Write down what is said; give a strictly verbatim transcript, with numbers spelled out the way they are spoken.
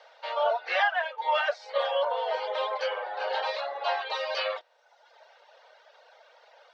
no tiene hueso.